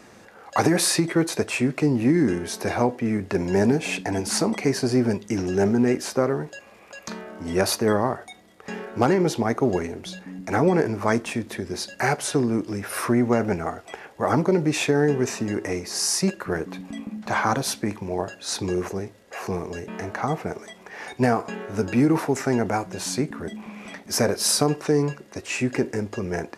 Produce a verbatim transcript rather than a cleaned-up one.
Are there secrets that you can use to help you diminish and in some cases even eliminate stuttering? Yes, there are. My name is Michael Williams, and I want to invite you to this absolutely free webinar where I'm going to be sharing with you a secret to how to speak more smoothly, fluently, and confidently. Now, the beautiful thing about this secret is that it's something that you can implement